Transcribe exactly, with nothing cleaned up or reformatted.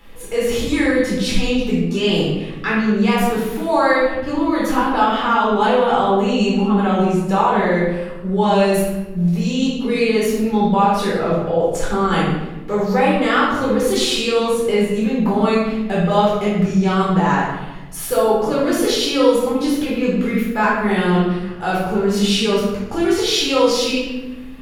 is here to change the game. I mean, yes, before people were talking about how Laila Ali, Muhammad Ali's daughter, was the greatest female boxer of all time. But right now, Claressa Shields is even going above and beyond that. So Claressa Shields, let me just give you a brief background of Claressa Shields. Claressa Shields, she